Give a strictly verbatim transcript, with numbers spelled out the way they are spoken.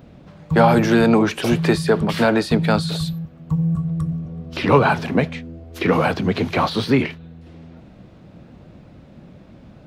Yağ hücrelerine uyuşturucu testi yapmak neredeyse imkansız. Kilo verdirmek, kilo verdirmek imkansız değil.